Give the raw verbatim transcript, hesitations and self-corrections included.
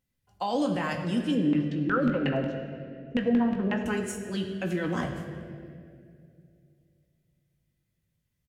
All of that you can use to your advantage to then have the best night's sleep of your life.